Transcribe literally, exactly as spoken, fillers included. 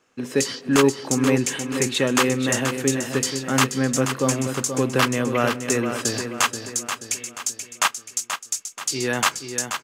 से लोग को मिल शिक्षा ले महफिल से। अंत में बस कहूँ सबको धन्यवाद दिल से। या